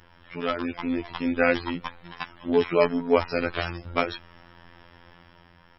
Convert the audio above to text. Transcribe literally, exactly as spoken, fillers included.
sura ne cikin daji wasu abubuwa sadaka ne ba